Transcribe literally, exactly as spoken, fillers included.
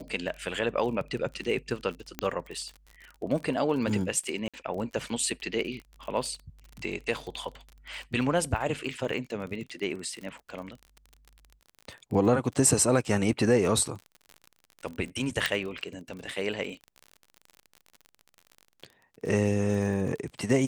ممكن لا، في الغالب اول ما بتبقى ابتدائي بتفضل بتتدرب لسه، وممكن اول ما تبقى مم. استئناف او انت في نص ابتدائي خلاص ت- تاخد خطوه. بالمناسبه، عارف ايه الفرق انت ما بين ابتدائي واستئناف والكلام ده؟ والله انا كنت لسه اسالك يعني ايه ابتدائي اصلا. طب اديني تخيل كده، انت متخيلها ايه؟ آه، ابتدائي